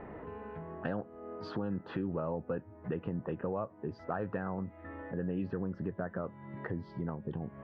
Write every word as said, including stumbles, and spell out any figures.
I don't swim too well, but they can, they go up, they dive down, and then they use their wings to get back up, because, you know, they don't